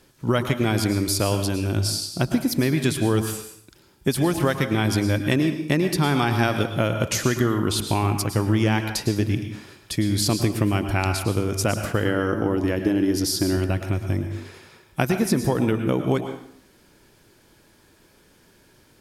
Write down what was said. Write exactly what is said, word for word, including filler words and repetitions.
recognizing themselves in this. I think it's maybe just worth, it's worth recognizing that any any time I have a, a trigger response, like a reactivity to something from my past, whether it's that prayer or the identity as a sinner, that kind of thing, I think it's important to know what